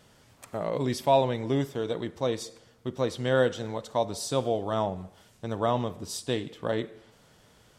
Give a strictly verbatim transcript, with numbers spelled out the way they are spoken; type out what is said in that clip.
uh, at least following Luther, that we place we place marriage in what's called the civil realm, in the realm of the state, right?